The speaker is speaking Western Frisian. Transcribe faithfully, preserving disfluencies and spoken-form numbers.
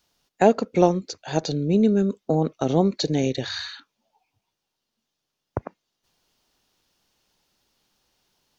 Elke plant hat in minimum oan romte nedich.